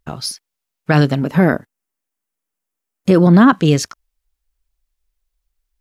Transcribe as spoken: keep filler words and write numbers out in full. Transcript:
house, rather than with her. It will not be as